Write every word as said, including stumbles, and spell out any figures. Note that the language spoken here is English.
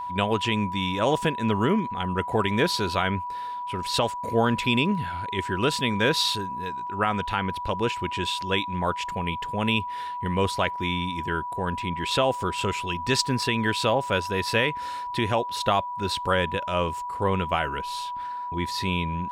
Acknowledging the elephant in the room, I'm recording this as I'm sort of self-quarantining. If you're listening to this around the time it's published, which is late in March twenty twenty, you're most likely either quarantined yourself or socially distancing yourself, as they say, to help stop the spread of coronavirus. We've seen